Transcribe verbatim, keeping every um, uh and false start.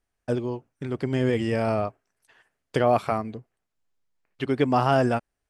algo en lo que me vería trabajando. Yo creo que más adelante